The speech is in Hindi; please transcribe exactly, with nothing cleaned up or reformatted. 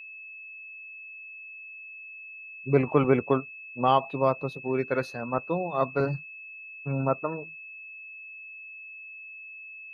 बिल्कुल बिल्कुल, मैं आपकी बातों से पूरी तरह सहमत हूँ। अब मतलब